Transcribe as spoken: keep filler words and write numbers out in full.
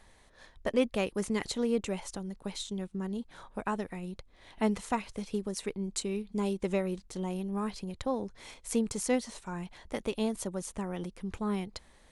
But Lydgate was naturally addressed on the question of money or other aid, and the fact that he was written to, nay, the very delay in writing at all, seemed to certify that the answer was thoroughly compliant.